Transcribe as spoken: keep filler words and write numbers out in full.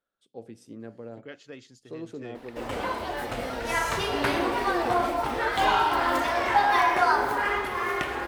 oficina para solucionar problemas.